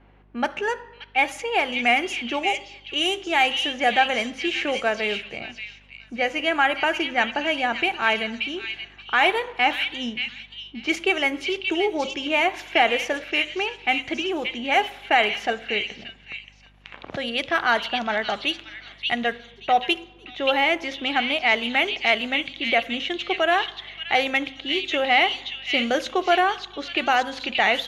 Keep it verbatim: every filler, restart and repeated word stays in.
मतलब ऐसे एलिमेंट्स जो एक या एक से ज़्यादा वैलेंसी शो कर रहे होते हैं। जैसे कि हमारे पास एग्जांपल है यहाँ पे आयरन की, आयरन एफ ई जिसकी वैलेंसी टू होती है फेरस सल्फेट में एंड थ्री होती है फेरिक सल्फेट में। तो ये था आज का हमारा टॉपिक एंड द टॉपिक जो है जिसमें हमने एलिमेंट एलिमेंट की डेफिनेशंस को पढ़ा, एलिमेंट की जो है सिंबल्स को पढ़ा, उसके बाद उसकी टाइप्स